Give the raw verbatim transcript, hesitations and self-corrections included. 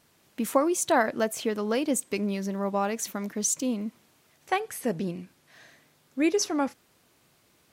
Before we start, let's hear the latest big news in robotics from Christine. Thanks, Sabine. Readers from our